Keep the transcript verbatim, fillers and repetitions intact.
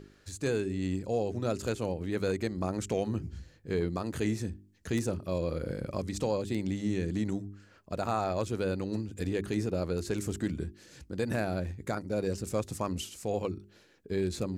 eksisteret i over et hundrede og halvtreds år. Vi har været igennem mange storme, øh, mange krise, kriser, og, øh, og vi står også egentlig lige, lige nu. Og der har også været nogle af de her kriser, der har været selvforskyldte. Men den her gang, der er det altså først og fremmest forhold, øh, som